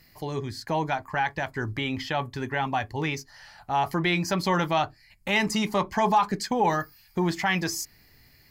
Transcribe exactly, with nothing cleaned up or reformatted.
whose skull got cracked after being shoved to the ground by police uh, for being some sort of a Antifa provocateur who was trying to